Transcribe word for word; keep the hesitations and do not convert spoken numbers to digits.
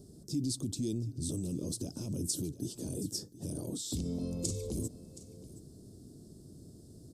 Sie diskutieren, sondern aus der Arbeitswirklichkeit heraus.